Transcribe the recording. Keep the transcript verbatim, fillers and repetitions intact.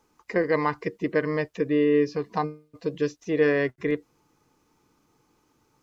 che, che- ma che ti permette di soltanto gestire cripto